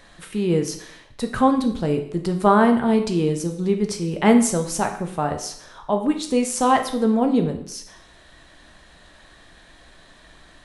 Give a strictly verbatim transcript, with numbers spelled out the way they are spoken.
fears, to contemplate the divine ideas of liberty and self-sacrifice, of which these sites were the monuments.